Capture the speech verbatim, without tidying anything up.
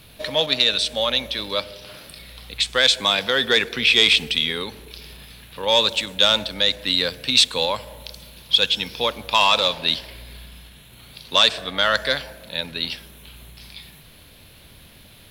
Come over here this morning to uh, express my very great appreciation to you for all that you've done to make the uh, Peace Corps such an important part of the life of America and the